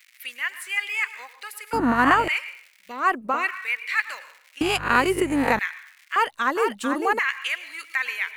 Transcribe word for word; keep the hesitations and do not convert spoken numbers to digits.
Financial ᱨᱮᱭᱟᱜ ᱚᱠᱛᱚ ᱥᱤᱢᱟᱹ ᱢᱟᱱᱟᱣ ᱨᱮ ᱵᱟᱨ ᱵᱟᱨ ᱵᱮᱨᱛᱷᱟᱜ ᱫᱚ ᱤᱧ ᱟᱹᱲᱤᱥ ᱤᱫᱤᱧ ᱠᱟᱱᱟ ᱟᱨ ᱟᱞᱮ ᱡᱩᱨᱢᱟᱱᱟ ᱮᱢ ᱦᱩᱭᱩᱜ ᱛᱟᱞᱮᱭᱟ ᱾